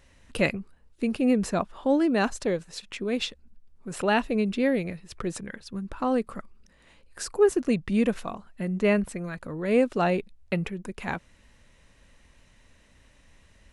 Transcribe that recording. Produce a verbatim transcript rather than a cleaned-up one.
Kang, thinking himself wholly master of the situation, was laughing and jeering at his prisoners when Polychrome, exquisitely beautiful and dancing like a ray of light, entered the cavern.